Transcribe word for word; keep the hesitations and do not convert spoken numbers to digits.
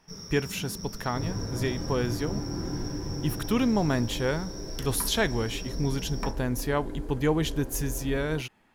pierwsze spotkanie z jej poezją i w którym momencie dostrzegłeś ich muzyczny potencjał i podjąłeś decyzję, że